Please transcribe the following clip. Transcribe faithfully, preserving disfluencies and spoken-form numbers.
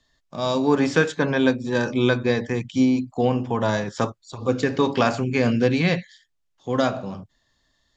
अ, वो रिसर्च करने लग जा लग गए थे कि कौन फोड़ा है। सब सब बच्चे तो क्लासरूम के अंदर ही है, फोड़ा कौन।